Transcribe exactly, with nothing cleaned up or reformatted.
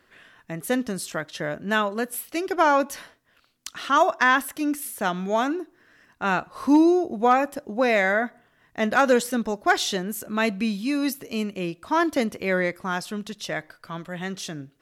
and sentence structure. Now, let's think about how asking someone uh, who, what, where, and other simple questions might be used in a content area classroom to check comprehension.